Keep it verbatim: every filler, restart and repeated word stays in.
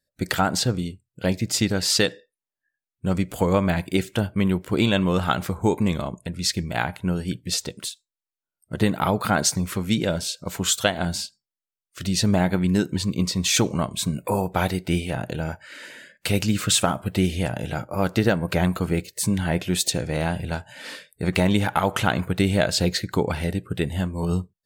begrænser vi rigtig tit os selv, når vi prøver at mærke efter, men jo på en eller anden måde har en forhåbning om, at vi skal mærke noget helt bestemt. Og den afgrænsning forvirrer os og frustrerer os, fordi så mærker vi ned med sådan en intention om sådan, åh, bare det er det her, eller kan jeg ikke lige få svar på det her, eller åh, det der må gerne gå væk, sådan har jeg ikke lyst til at være, eller jeg vil gerne lige have afklaring på det her, så jeg ikke skal gå og have det på den her måde.